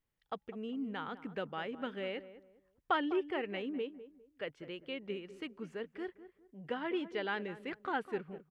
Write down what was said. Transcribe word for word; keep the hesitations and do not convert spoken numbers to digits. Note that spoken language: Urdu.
اپنی ناک دبائے بغیر پلی کرنئی میں کچرے کے ڈھیر سے گزر کر گاڑی چلانے سے قاصر ہوں۔